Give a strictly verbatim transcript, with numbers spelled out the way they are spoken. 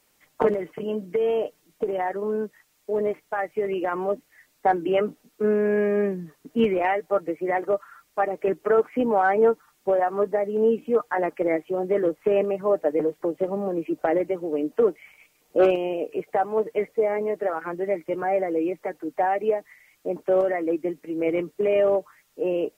con el fin de crear un, un espacio, digamos, también mmm, ideal, por decir algo, para que el próximo año podamos dar inicio a la creación de los C M J, de los Consejos Municipales de Juventud. Eh, estamos este año trabajando en el tema de la ley estatutaria, en toda la ley del primer empleo, eh,